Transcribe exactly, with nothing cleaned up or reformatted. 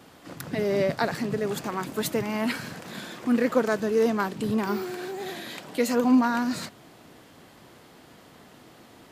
eh, a la gente le gusta más pues tener un recordatorio de Martina, que es algo más